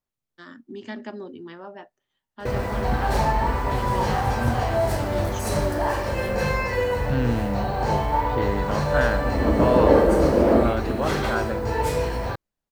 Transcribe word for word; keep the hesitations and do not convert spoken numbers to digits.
อ่ามีการกำหนดอีกไหมว่าแบบเราจะผ่อนคลายในเวลาเท่าไหร่ในช่วงเวลานี้ไหมอืมโอเคเนาะอ่าแล้วก็เอ่อถือว่าเป็นการแบ่ง